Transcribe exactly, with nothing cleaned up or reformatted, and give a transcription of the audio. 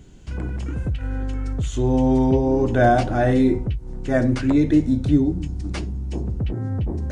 so that I can create a E Q